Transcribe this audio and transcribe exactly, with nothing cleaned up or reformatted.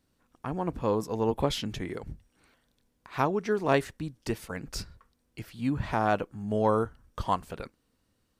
I want to pose a little question to you. How would your life be different if you had more confidence?